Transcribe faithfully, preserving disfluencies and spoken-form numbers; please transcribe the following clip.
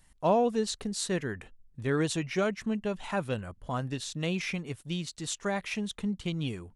All this considered, there is a judgment of heaven upon this nation if these distractions continue,